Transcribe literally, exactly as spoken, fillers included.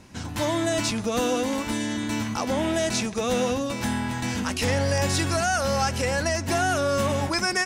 Won't let you go. I won't let you go. I can't let you go. I can't let go.